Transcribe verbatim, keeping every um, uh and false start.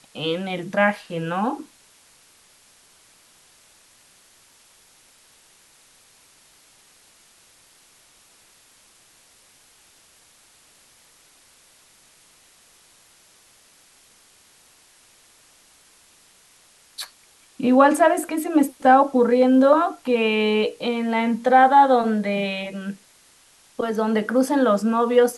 en el traje, ¿no? Igual, ¿sabes qué se me está ocurriendo? Que en la entrada donde, pues donde crucen los novios